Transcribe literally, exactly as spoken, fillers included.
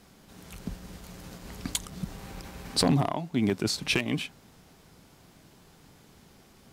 Somehow we can get this to change.